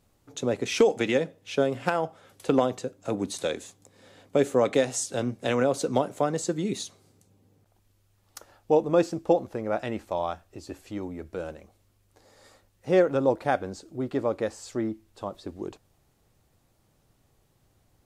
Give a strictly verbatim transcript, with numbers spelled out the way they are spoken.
to make a short video showing how to light a wood stove, both for our guests and anyone else that might find this of use. Well, the most important thing about any fire is the fuel you're burning. Here at the Log Cabins, we give our guests three types of wood.